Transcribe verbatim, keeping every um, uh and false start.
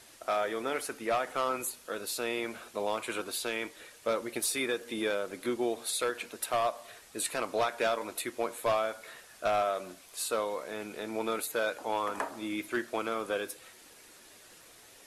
Uh, you'll notice that the icons are the same, the launchers are the same, but we can see that the, uh, the Google search at the top is kind of blacked out on the two point five. Um, so, and, and we'll notice that on the three point oh that it's